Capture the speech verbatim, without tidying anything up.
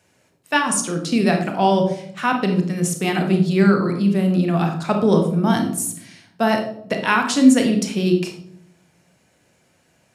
faster too. That could all happen within the span of a year or even, you know, a couple of months. But the actions that you take